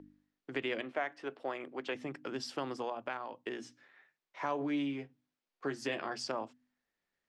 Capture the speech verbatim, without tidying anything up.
video. In fact, to the point, which I think this film is a lot about, is how we present ourselves.